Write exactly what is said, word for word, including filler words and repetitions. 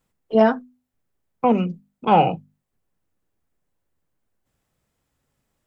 Ja. Oh. Oh.